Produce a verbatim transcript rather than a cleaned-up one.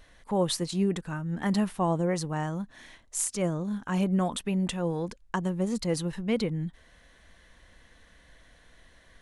Course that you'd come, and her father as well. Still, I had not been told other visitors were forbidden.